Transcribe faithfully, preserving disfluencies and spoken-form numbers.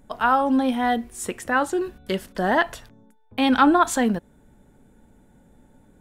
I only had six thousand, if that. And I'm not saying that